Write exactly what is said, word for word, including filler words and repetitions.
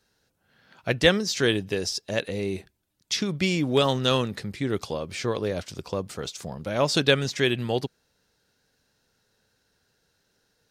I demonstrated this at a to-be well-known computer club shortly after the club first formed. I also demonstrated multiple